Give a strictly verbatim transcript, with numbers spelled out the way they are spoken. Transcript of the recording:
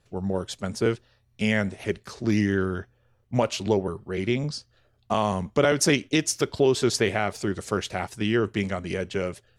were more expensive and had clear, much lower ratings. Um, but I would say it's the closest they have through the first half of the year of being on the edge of